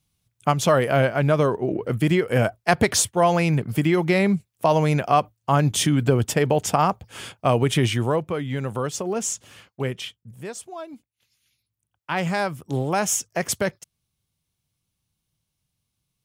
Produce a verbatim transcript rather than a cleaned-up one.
I'm sorry, uh, another video, uh, epic sprawling video game following up onto the tabletop, uh, which is Europa Universalis, which this one, I have less expect.